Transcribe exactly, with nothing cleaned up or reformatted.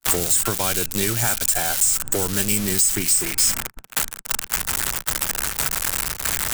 provided new habitats for many new species.